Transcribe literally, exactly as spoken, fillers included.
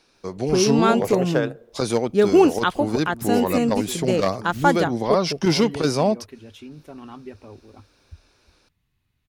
Euh, Bonjour, Bonjour Michel. Très heureux de te retrouver pour la parution d'un nouvel ouvrage que je présente